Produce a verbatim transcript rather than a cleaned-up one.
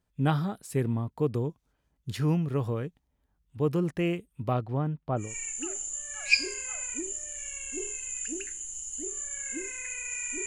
ᱱᱟᱦᱟᱜ ᱥᱮᱨᱢᱟ ᱠᱚᱫᱚ ᱡᱷᱩᱢ ᱨᱚᱦᱚᱭ ᱵᱚᱫᱚᱞᱛᱮ ᱵᱟᱜᱣᱟᱱ ᱯᱟᱞᱚᱴ